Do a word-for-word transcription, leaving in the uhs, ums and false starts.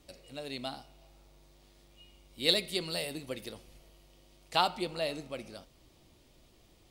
என்ன தெரியுமா? இலக்கியம்லாம் எதுக்கு படிக்கிறோம்? காப்பியம்லாம் எதுக்கு படிக்கிறோம்?